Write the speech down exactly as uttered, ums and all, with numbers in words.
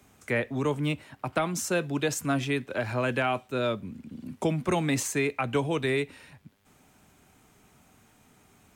úrovni a tam se bude snažit hledat kompromisy a dohody